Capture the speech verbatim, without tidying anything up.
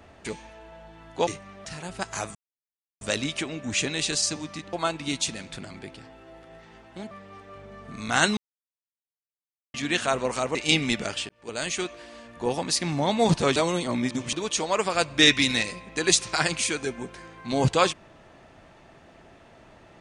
گفت طرف اولی که اون گوشه نشسته بودید و من دیگه چی نمیتونم بگم. اون من جوری خروار خروار این میبخشه بلند شد گفت آقا مثل ما محتاجمون رو امید بوده بود شما رو فقط ببینه، دلش تنگ شده بود، محتاج